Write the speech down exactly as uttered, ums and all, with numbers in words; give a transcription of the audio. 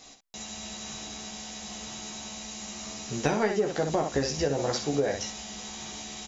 Давай, девка, бабка с дедом распугать.